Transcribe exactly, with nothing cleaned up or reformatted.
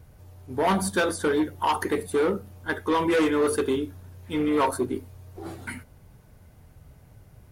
Bonestell studied architecture at Columbia University in New York City.